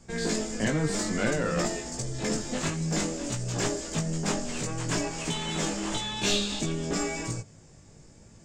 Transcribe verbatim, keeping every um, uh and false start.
And a snare.